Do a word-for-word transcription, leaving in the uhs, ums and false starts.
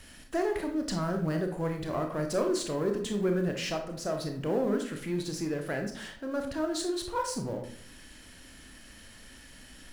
Then had come the time when, according to Arkwright's own story, the two women had shut themselves indoors, refused to see their friends, and left town as soon as possible.